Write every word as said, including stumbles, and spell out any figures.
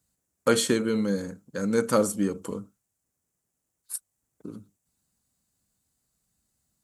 Aşevi mi? Yani ne tarz bir yapı?